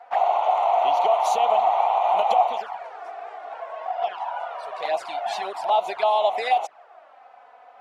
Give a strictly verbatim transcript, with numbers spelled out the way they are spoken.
He's got seven. And the Dockers are... Switkowski, Shields loves a goal off the outside.